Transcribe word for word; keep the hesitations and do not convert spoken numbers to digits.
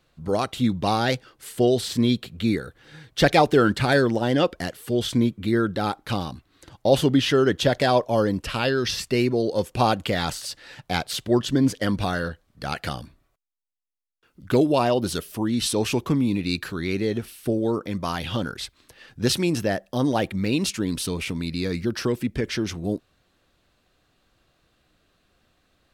Brought to you by Full Sneak Gear. Check out their entire lineup at full sneak gear dot com. Also be sure to check out our entire stable of podcasts at sportsmans empire dot com. Go Wild is a free social community created for and by hunters. This means that unlike mainstream social media, your trophy pictures won't